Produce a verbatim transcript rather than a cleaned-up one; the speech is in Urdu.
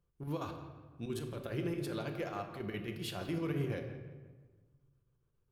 واہ! مجھے پتہ ہی نہیں چلا کہ آپ کے بیٹے کی شادی ہو رہی ہے!